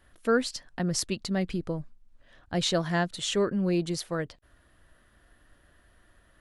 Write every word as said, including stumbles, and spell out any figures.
First, I must speak to my people. I shall have to shorten wages for it.